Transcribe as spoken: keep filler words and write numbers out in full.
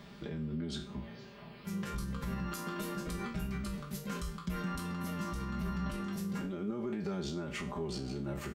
in the musical. No, nobody dies of natural causes in Africa.